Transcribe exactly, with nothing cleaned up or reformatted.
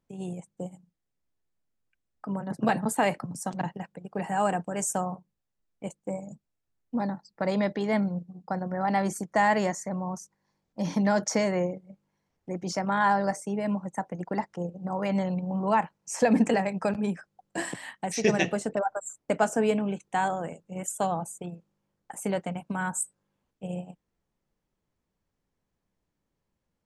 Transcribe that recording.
Y este, como nos, bueno, vos sabés cómo son las, las películas de ahora, por eso, este, bueno, por ahí me piden cuando me van a visitar y hacemos eh, noche de, de pijamada o algo así, vemos estas películas que no ven en ningún lugar, solamente las ven conmigo. Así que bueno, pues yo te, paso- te paso bien un listado de, de eso, así, así lo tenés más. eh,